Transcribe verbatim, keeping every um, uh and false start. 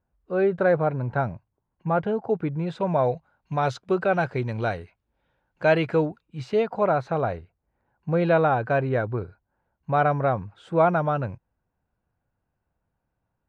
ओइ ड्राइभार नोंथां, माथो कभिडनि समाव मास्कबो गानाखै नोंलाय? गारिखौ इसे खरा सालाय, मैलाला गारियाबो, मारामराम सुवा नामा नों?